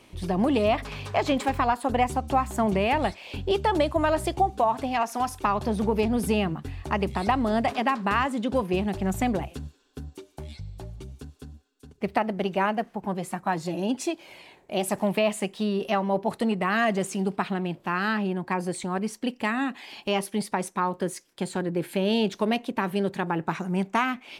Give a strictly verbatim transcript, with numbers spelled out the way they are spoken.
da mulher, e a gente vai falar sobre essa atuação dela e também como ela se comporta em relação às pautas do governo Zema. A deputada Amanda é da base de governo aqui na Assembleia. Deputada, obrigada por conversar com a gente. Essa conversa aqui é uma oportunidade, assim, do parlamentar e, no caso da senhora, explicar é, as principais pautas que a senhora defende, como é que está vindo o trabalho parlamentar.